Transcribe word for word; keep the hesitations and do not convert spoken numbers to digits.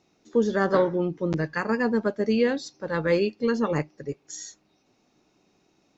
Disposarà d'algun punt de càrrega de bateries per a vehicles elèctrics.